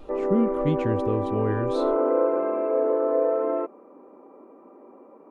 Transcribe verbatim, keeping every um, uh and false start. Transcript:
Shrewd creatures, those lawyers.